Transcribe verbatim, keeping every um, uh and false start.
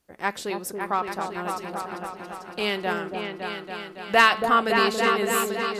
Actually, it was a crop top, not a tank top. And, um, and, and, and that combination is